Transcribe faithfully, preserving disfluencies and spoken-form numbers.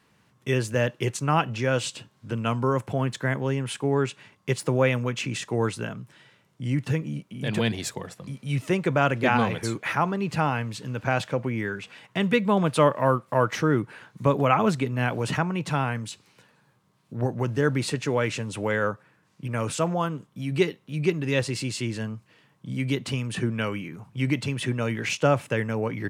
is that it's not just the number of points Grant Williams scores, it's the way in which he scores them. You think you, and when he scores them. You think about a guy who, how many times in the past couple of years, and big moments are are are true, but what I was getting at was how many times w- would there be situations where, you know, someone you get you get into the S E C season, you get teams who know you. You get teams who know your stuff. They know what you're